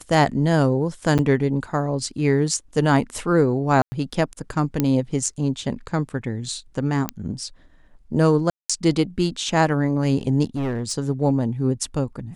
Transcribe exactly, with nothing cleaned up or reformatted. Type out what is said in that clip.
that no?" thundered in Carl's ears the night through while he kept the company of his ancient comforters, the mountains. No less did it beat shatteringly in the ears of the woman who had spoken it.